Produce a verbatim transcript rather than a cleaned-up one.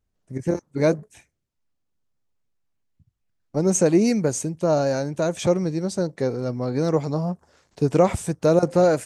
كده بجد. وانا سليم، بس انت يعني انت عارف شرم دي مثلا ك... لما جينا رحناها تتراح في التلاتة،